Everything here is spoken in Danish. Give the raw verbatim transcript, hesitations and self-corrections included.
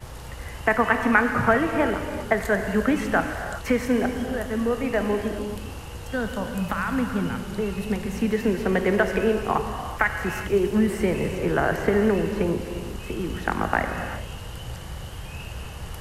Der går rigtig mange kolde hænder, altså jurister, til sådan at finde ud af, hvad må vi, hvad må vi ikke. I stedet for varme hænder, hvis man kan sige det sådan, som er dem, der skal ind og faktisk øh, udsendes eller sælge nogle ting til E U-samarbejdet.